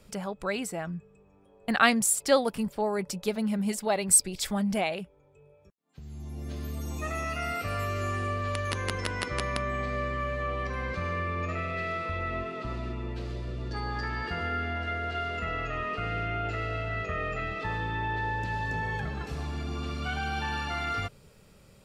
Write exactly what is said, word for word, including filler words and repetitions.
to help raise him. And I'm still looking forward to giving him his wedding speech one day.